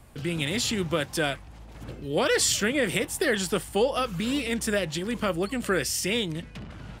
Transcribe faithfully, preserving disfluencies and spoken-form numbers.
being an issue, but uh, what a string of hits there. Just a full up B into that Jigglypuff looking for a Sing.